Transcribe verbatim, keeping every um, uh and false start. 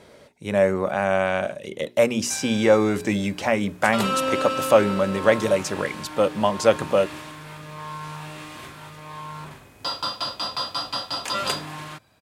You know, uh, any C E O of the U K banks pick up the phone when the regulator rings, but Mark Zuckerberg...